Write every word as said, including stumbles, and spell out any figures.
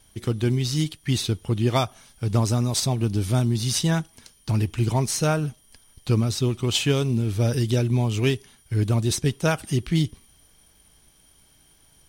école de musique, puis se produira dans un ensemble de vingt musiciens dans les plus grandes salles. Tommaso Caucione va également jouer dans des spectacles et puis